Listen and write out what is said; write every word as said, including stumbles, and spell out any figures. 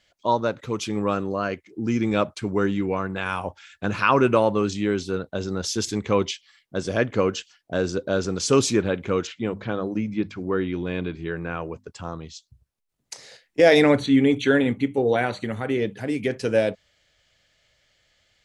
all that coaching run like leading up to where you are now? And how did all those years as an assistant coach, as a head coach, as, as an associate head coach, you know, kind of lead you to where you landed here now with the Tommies? Yeah. You know, it's a unique journey, and people will ask, you know, how do you, how do you get to that